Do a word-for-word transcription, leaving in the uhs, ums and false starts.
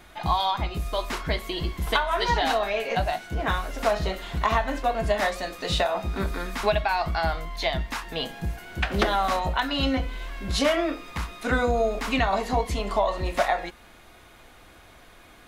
At all? Have you spoke to Chrissy since oh, I'm the not show? Annoyed. It's, okay. You know, it's a question. I haven't spoken to her since the show. Mm-mm. What about um, Jim? Me? No. I mean, Jim, through, you know, his whole team calls me for everything.